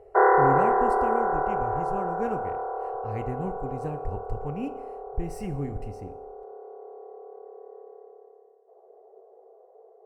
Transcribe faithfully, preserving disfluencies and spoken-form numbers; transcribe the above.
Roller কোষ্টাৰৰ গতি বাঢ়ি যোৱাৰ লগে লগে আইডেনৰ কলিজাৰ ধপধপনি বেছি হৈ উঠিছিল।